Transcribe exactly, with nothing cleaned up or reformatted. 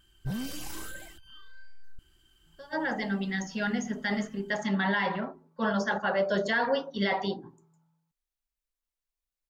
Todas las denominaciones están escritas en malayo con los alfabetos yawi y latino.